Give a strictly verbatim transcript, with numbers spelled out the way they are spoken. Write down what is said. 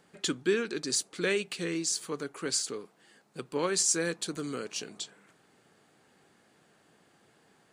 To build a display case for the crystal, the boy said to the merchant.